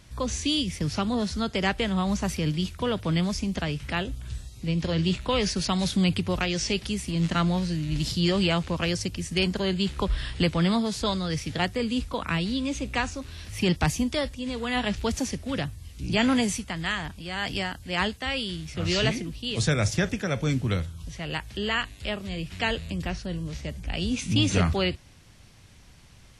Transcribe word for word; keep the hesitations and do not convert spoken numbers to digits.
Sí, si usamos ozonoterapia nos vamos hacia el disco, lo ponemos intradiscal dentro del disco, es, usamos un equipo rayos X y entramos dirigidos, guiados por rayos X dentro del disco, le ponemos ozono, deshidrata el disco, ahí en ese caso, si el paciente tiene buena respuesta, se cura. Ya no necesita nada, ya ya de alta y se olvidó ¿Ah, sí? la cirugía. O sea, la ciática la pueden curar. O sea, la, la hernia discal en caso de lumbociática, ahí sí ya. se puede